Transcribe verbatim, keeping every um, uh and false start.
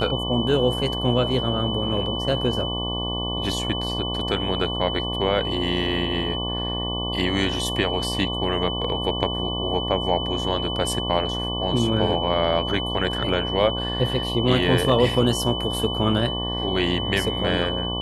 profondeur au fait qu'on va vivre un, un bonheur. Donc c'est un peu ça. Je suis to- totalement d'accord avec toi et et oui, j'espère aussi qu'on ne va pas, on va pas, on va pas avoir besoin de passer par la souffrance Ouais, pour euh, reconnaître e- la joie effectivement, et qu'on et soit euh, reconnaissant pour ce qu'on est, oui, ce même qu'on a. euh,